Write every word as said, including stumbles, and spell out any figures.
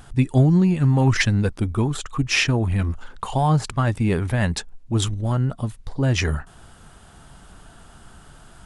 The only emotion that the ghost could show him caused by the event was one of pleasure.